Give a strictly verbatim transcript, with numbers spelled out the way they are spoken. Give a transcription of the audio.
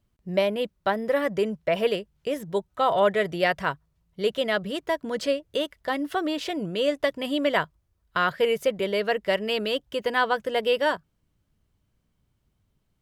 मैंने पंद्रह दिन पहले इस बुक का ऑर्डर दिया था, लेकिन अभी तक मुझे एक कन्फर्मेशन मेल तक नहीं मिला। आख़िर इसे डिलीवर करने में कितना वक्त लगेगा?